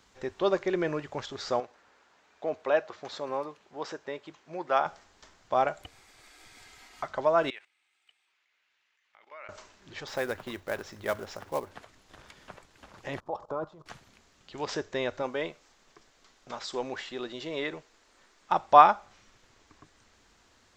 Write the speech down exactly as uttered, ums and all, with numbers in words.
ter todo aquele menu de construção completo funcionando, você tem que mudar para a cavalaria. Agora, deixa eu sair daqui de perto desse diabo dessa cobra. É importante que você tenha também na sua mochila de engenheiro a pá